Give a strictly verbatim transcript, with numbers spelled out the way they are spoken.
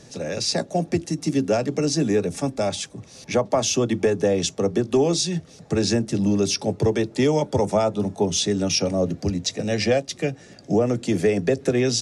Essa é a competitividade brasileira, é fantástico. Já passou de B dez para B doze, o presidente Lula se comprometeu, aprovado no Conselho Nacional de Política Energética, o ano que vem B treze.